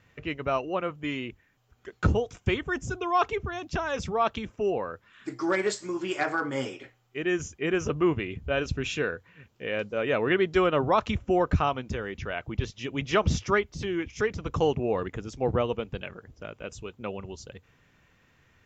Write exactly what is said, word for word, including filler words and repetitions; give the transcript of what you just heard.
talking about one of the cult favorites in the Rocky franchise, Rocky four. The greatest movie ever made. It is it is a movie, that is for sure. And uh, yeah, we're gonna be doing a Rocky four commentary track. We just we jump straight to straight to the Cold War because it's more relevant than ever. That, that's what no one will say.